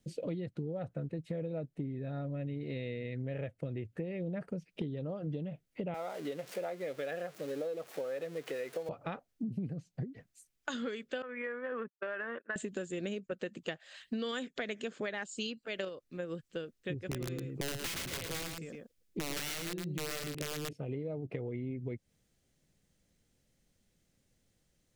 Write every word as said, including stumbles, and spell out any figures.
Pues, oye, estuvo bastante chévere la actividad, Manny. Eh, me respondiste unas cosas que yo no, yo no esperaba, yo no esperaba que me fueras a responder lo de los poderes, me quedé como, ah, no sabías. A mí también me gustaron las situaciones hipotéticas. No esperé que fuera así, pero me gustó. Creo que fue Sí, ejercicio. igual yo ahorita voy de salida porque voy, voy